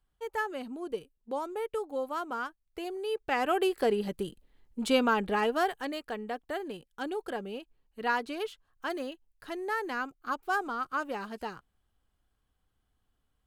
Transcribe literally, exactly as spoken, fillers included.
અભિનેતા મેહમૂદે 'બોમ્બે ટુ ગોવા'માં તેમની પેરોડી કરી હતી, જેમાં ડ્રાઈવર અને કંડક્ટરને અનુક્રમે રાજેશ અને ખન્ના નામ આપવામાં આવ્યા હતા.